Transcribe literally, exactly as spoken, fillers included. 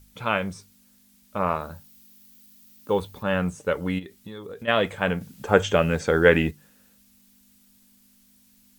times uh, those plans that we, you know, Nally kind of touched on this already.